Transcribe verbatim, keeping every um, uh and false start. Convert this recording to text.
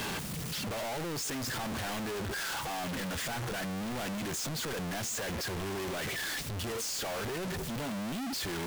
But all those things compounded um, in the fact that I knew I needed some sort of nest egg to really like get started. You don't need to,